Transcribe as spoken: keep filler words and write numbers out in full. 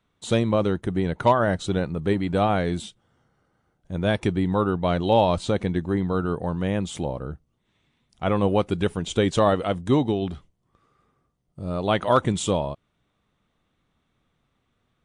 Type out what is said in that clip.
Same mother could be in a car accident and the baby dies, and that could be murder by law, second-degree murder, or manslaughter. I don't know what the different states are. I've, I've Googled, uh, like Arkansas.